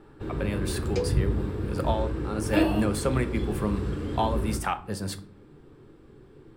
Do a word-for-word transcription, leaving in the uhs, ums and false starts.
Up any other schools here, because all honestly I know so many people from all of these top business schools.